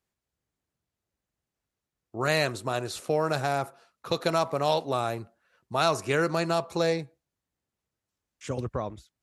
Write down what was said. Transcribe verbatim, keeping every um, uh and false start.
Rams minus four and a half, cooking up an alt line. Myles Garrett might not play. Shoulder problems.